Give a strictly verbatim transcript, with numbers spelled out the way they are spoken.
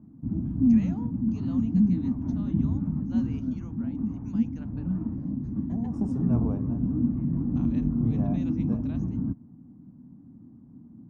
Creo que la única que había escuchado yo es la de Herobrine de Minecraft, pero... Ah, esa es una buena. A ver, cuéntame los que encontraste.